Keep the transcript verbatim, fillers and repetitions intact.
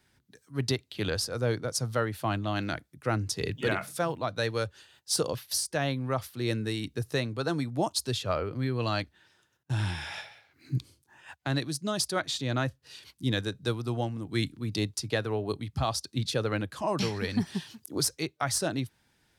ridiculous, although that's a very fine line, like, granted, but yeah. it felt like they were sort of staying roughly in the the thing. But then we watched the show and we were like, ah. And it was nice to actually, and I, you know, the the, the one that we we did together, or what we passed each other in a corridor in, it was it, I certainly